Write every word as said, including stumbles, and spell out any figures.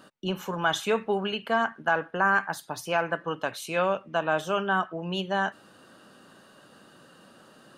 Informació pública del Pla Especial de Protecció de la Zona Humida